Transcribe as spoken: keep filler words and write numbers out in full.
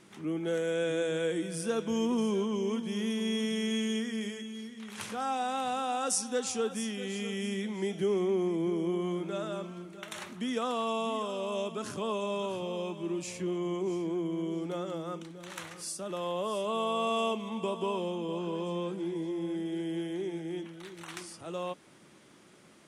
رونه زبودی خسته شدی میدونم، بیا بخواب روشونم. سلام بابایی، سلام.